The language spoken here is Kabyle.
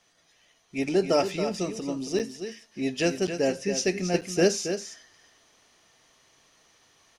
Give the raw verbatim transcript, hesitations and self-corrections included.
Yella-d ɣef yiwet n tlemẓit yeǧǧan taddart-is akken ad d-tas.